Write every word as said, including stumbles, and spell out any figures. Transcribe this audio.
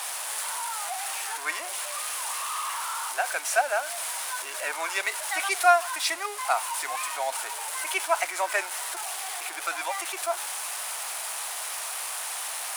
Vous voyez? Là, comme ça, là, et elles vont dire, mais t'es qui toi? T'es chez nous? Ah, c'est bon, tu peux rentrer. T'es qui toi? Avec les antennes, avec les deux pas devant, t'es qui toi?